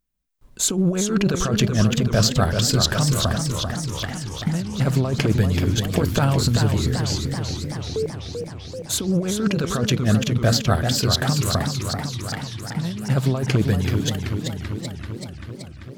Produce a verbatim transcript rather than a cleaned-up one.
So where do the project management best practices come from? Many have likely been used for thousands of years. So where do the project management best practices come from? Many have likely been used.